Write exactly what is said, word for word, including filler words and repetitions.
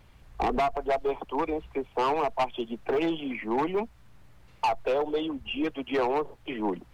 A data de abertura e inscrição é a partir de três de julho até o meio-dia do dia onze de julho.